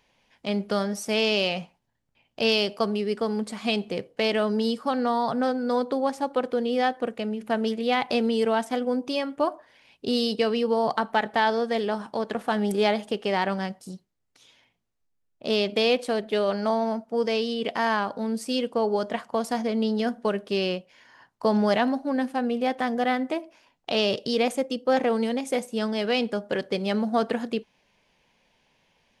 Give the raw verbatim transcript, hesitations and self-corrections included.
Entonces, eh, conviví con mucha gente, pero mi hijo no, no, no tuvo esa oportunidad porque mi familia emigró hace algún tiempo y yo vivo apartado de los otros familiares que quedaron aquí. Eh, de hecho, yo no pude ir a un circo u otras cosas de niños porque como éramos una familia tan grande, eh, ir a ese tipo de reuniones se hacía un evento, pero teníamos otros tipos